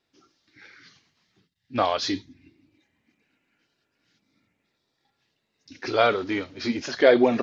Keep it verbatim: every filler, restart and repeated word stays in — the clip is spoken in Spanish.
No, sí, claro, tío. Y si dices que hay buen